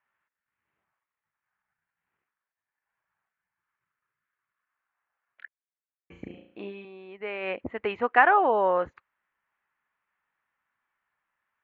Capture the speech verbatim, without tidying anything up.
Sí. ¿Y de, se te hizo caro o